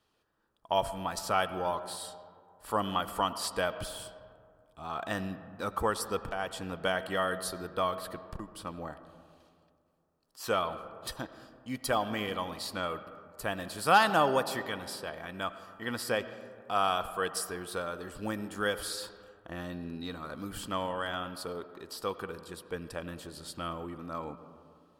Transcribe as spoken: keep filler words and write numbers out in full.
off of my sidewalks, from my front steps, uh, and of course the patch in the backyard so the dogs could poop somewhere. So, you tell me it only snowed ten inches. I know what you're gonna say. I know you're gonna say, uh, Fritz, there's uh, there's wind drifts, and you know that moves snow around, so it still could have just been ten inches of snow, even though